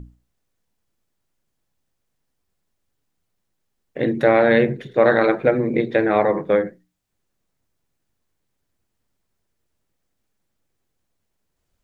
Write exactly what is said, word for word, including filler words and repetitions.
انت إيه بتتفرج على افلام ايه تاني عربي طيب؟